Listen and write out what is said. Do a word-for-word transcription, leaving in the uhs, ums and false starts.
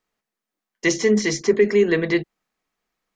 Distance is typically limited